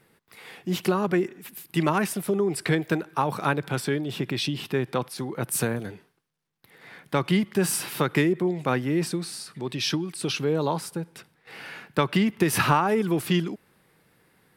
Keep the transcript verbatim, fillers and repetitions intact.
Ich glaube, die meisten von uns könnten auch eine persönliche Geschichte dazu erzählen. Da gibt es Vergebung bei Jesus, wo die Schuld so schwer lastet. Da gibt es Heil, wo viel